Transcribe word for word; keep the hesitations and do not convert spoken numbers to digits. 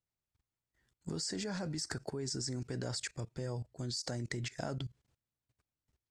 Você já rabisca coisas em um pedaço de papel quando está entediado?